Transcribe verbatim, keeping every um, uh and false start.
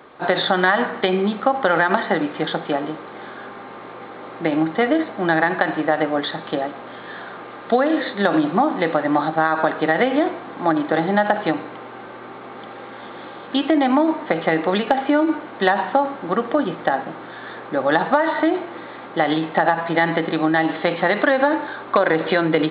Personal técnico, programa, servicios sociales. Ven ustedes una gran cantidad de bolsas que hay. Pues lo mismo, le podemos dar a cualquiera de ellas monitores de natación. Y tenemos fecha de publicación, plazo, grupo y estado. Luego las bases, la lista de aspirante, tribunal y fecha de prueba, corrección del